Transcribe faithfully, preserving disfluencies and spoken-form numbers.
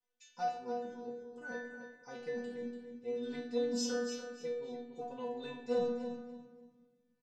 I've worked well. Great. I can do a LinkedIn search. It will open up LinkedIn.